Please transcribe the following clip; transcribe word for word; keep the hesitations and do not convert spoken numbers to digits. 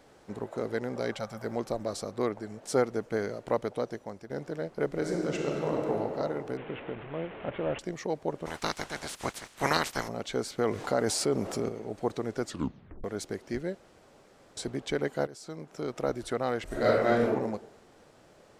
Pentru că venind aici atât de mulți ambasadori din țări de pe aproape toate continentele, reprezintă și pentru noi o provocare, reprezintă și pentru noi, în același timp, și o oportunitate de discuție. Cunoaștem în acest fel care sunt oportunitățile respective, deosebit cele care sunt tradiționale și pe care noi